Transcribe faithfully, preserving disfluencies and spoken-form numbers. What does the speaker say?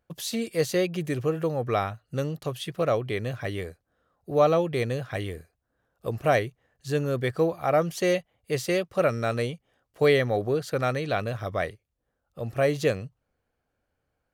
थबसि एसे गिदिरफोर दङब्ला नों थबसिफोराव देनो हायो उवालआव देनो हायो ओमफ्राय जोङो बेखौ आरामसे एसे फोराननानै भयेमावबो सोनानै लानो हाबाय ओमफ्राय जों